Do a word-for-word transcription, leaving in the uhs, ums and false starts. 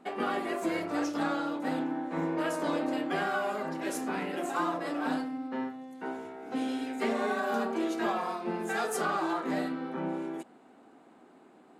Mal der Väter starben, das Leute merkt es meine Farben an. Nie werd ich dann verzagen.